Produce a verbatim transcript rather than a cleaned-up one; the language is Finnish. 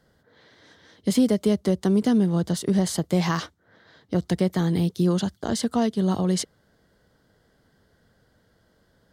Ja siitä tietty, että mitä me voitaisiin yhdessä tehdä, jotta ketään ei kiusattaisi ja kaikilla olisi